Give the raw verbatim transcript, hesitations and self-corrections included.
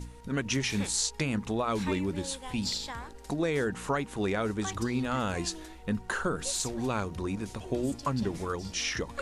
The magician stamped loudly with his feet, glared frightfully out of his green eyes, and cursed so loudly that the whole underworld shook.